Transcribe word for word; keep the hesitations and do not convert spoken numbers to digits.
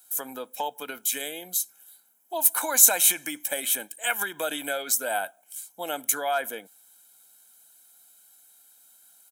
from the pulpit of James? Well, of course I should be patient. Everybody knows that when I'm driving.